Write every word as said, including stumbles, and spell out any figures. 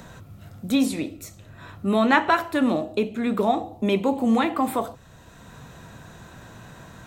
dix-huit. Mon appartement est plus grand mais beaucoup moins confortable.